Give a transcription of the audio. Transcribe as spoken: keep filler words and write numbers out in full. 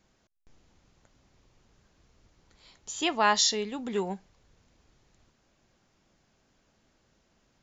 все ваши люблю